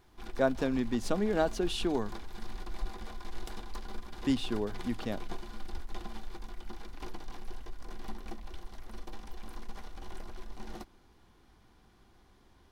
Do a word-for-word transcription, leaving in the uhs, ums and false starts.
God intended me to be. Some of you are not so sure. Be sure you can't.